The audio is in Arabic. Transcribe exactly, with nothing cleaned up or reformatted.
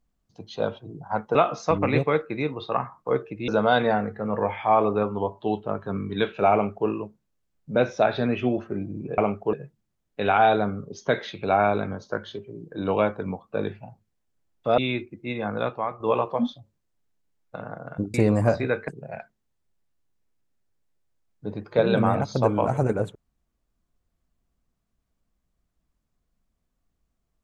استكشافي حتى. لا السفر ليه فوائد كتير بصراحة، فوائد كتير. زمان يعني كان الرحالة زي ابن بطوطة كان بيلف العالم كله بس عشان يشوف العالم كله، العالم استكشف العالم، استكشف اللغات المختلفة. فكتير كتير يعني لا تعد ولا تحصى. آه، في في نهاية قصيدة كانت بتتكلم عن يعني أحد ال... السفر أحد وكده. الأسباب